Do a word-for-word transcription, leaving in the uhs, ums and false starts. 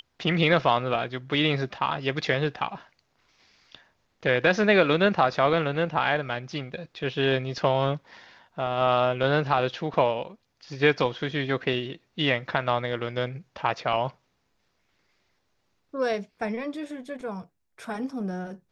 平平的房子吧，就不一定是塔，也不全是塔。对，但是那个伦敦塔桥跟伦敦塔挨得蛮近的，就是你从呃伦敦塔的出口直接走出去就可以一眼看到那个伦敦塔桥。对，反正就是这种传统的